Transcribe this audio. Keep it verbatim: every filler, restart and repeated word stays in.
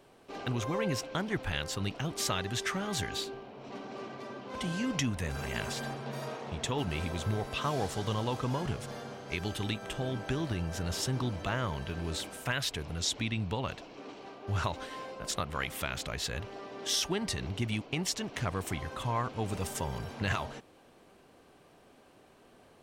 and was wearing his underpants on the outside of his trousers. "What do you do then?" I asked. He told me he was more powerful than a locomotive, able to leap tall buildings in a single bound, and was faster than a speeding bullet. "Well, that's not very fast," I said. "Swinton give you instant cover for your car over the phone. Now,